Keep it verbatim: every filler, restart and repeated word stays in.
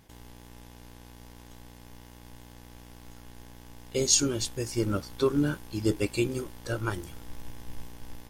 Es una especie nocturna y de pequeño tamaño.